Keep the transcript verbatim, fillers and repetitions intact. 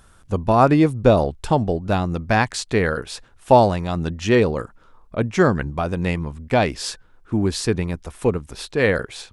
The body of Bell tumbled down the back stairs, falling on the jailer, a German by the name of Geiss, who was sitting at the foot of the stairs.